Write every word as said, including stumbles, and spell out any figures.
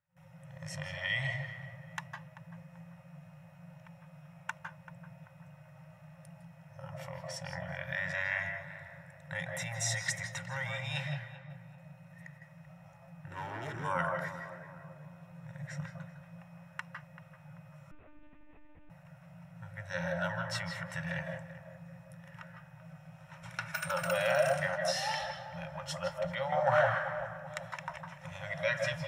This is A. I'm focusing on where it is. nineteen sixty-three. Nolan Mark. Excellent. Look at that, number two for today. Not bad. Got not much left to go. I'll get back to you.